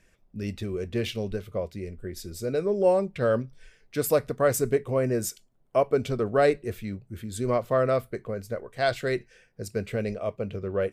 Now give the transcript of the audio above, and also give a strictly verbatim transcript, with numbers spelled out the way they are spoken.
lead to additional difficulty increases. And in the long term, just like the price of Bitcoin is up and to the right, if you if you zoom out far enough, Bitcoin's network hash rate has been trending up and to the right